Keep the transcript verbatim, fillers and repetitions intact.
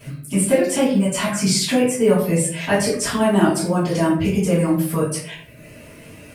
Instead of taking a taxi straight to the office, I took time out to wander down Piccadilly on foot.